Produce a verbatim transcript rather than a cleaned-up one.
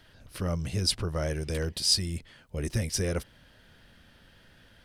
from his provider there to see what he thinks. They had a